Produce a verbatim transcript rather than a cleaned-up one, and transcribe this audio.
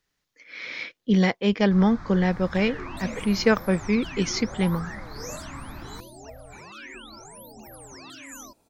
Il a également collaboré à plusieurs revues et suppléments.